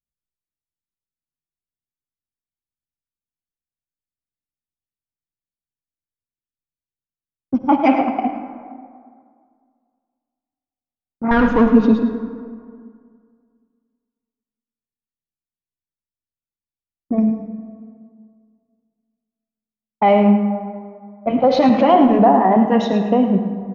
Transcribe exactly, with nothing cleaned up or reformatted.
عفوا. مم. ايوه. انت عشان فاهم بقى، انت عشان فاهم.